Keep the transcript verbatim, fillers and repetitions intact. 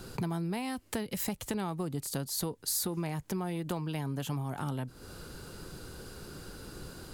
När man mäter effekterna av budgetstöd så, så mäter man ju de länder som har allra